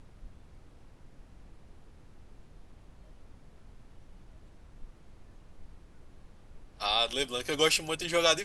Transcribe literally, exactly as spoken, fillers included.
Ah, LeBlanc eu gosto muito de jogar de